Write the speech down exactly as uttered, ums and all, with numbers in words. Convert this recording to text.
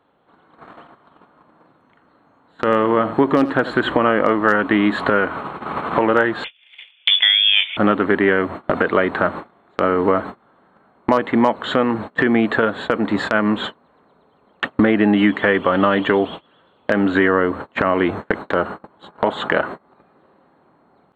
So uh, we'll go and test this one out over the Easter holidays. Another video a bit later. So uh, Mighty Moxon two meter seventy sems, made in the U K by Nigel, M zero Charlie Victor Oscar.